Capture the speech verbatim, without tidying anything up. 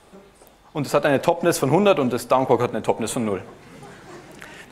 Und es hat eine Topness von hundert und das Downquark hat eine Topness von null.